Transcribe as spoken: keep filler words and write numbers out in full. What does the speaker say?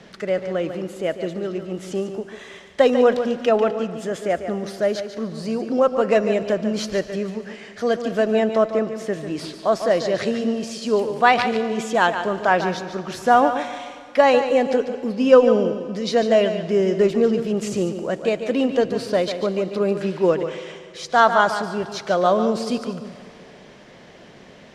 Decreto-Lei vinte e sete barra dois mil e vinte e cinco, tem um artigo, que é o artigo dezassete, número seis, que produziu um apagamento administrativo relativamente ao tempo de serviço. Ou seja, reiniciou, vai reiniciar contagens de progressão. Quem entre o dia um de janeiro de dois mil e vinte e cinco até trinta de seis, quando entrou em vigor, estava a subir de escalão num ciclo de